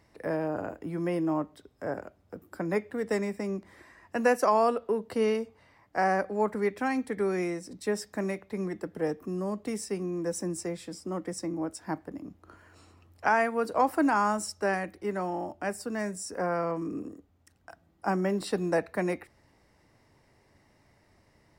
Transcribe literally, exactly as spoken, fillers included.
uh, you may not uh, connect with anything, and that's all okay. Uh, what we're trying to do is just connecting with the breath, noticing the sensations, noticing what's happening. I was often asked that, you know, as soon as um, I mentioned that connect,